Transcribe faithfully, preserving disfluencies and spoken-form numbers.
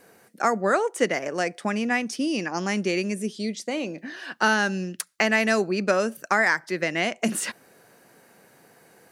our world today, like twenty nineteen, online dating is a huge thing. Um, and I know we both are active in it. And so